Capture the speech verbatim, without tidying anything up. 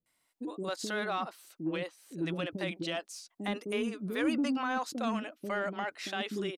Let's start off with the Winnipeg Jets and a very big milestone for Mark Scheifele